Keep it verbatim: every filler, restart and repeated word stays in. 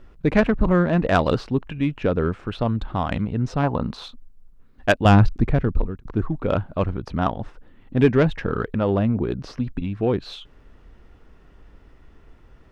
The caterpillar and Alice looked at each other for some time in silence. At last the caterpillar took the hookah out of its mouth, and addressed her in a languid, sleepy voice.